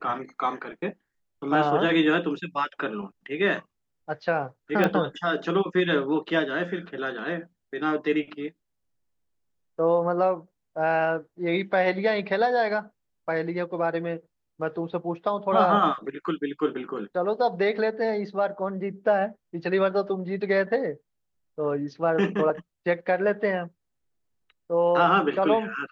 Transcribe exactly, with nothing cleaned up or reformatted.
काम काम करके, तो मैं हाँ सोचा कि जो है तुमसे बात कर लूँ, ठीक है। अच्छा। ठीक है, तो अच्छा चलो फिर वो किया जाए, फिर खेला जाए बिना देरी किए। तो मतलब आ, यही पहेलियां ही खेला जाएगा। पहेलियों के बारे में मैं तुमसे पूछता हूँ हाँ थोड़ा। हाँ बिल्कुल बिल्कुल बिल्कुल। चलो तो अब देख लेते हैं इस बार कौन जीतता है। पिछली बार तो तुम जीत गए थे, तो इस बार थोड़ा चेक कर लेते हैं। हाँ तो हाँ बिल्कुल चलो यार।